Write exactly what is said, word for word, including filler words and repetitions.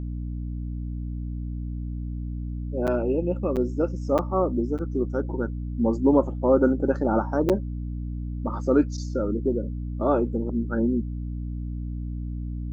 آه، أيام رخمة بالذات الصراحة، بالذات انتوا دفعتكم كانت مظلومة في الحوار ده، اللي انت داخل على حاجة ما حصلتش قبل كده. اه انت ما فاهمين.